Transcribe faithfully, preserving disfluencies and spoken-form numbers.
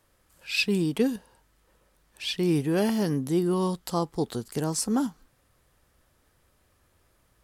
Skiru. Skiru er hendig å ta potetgraset med.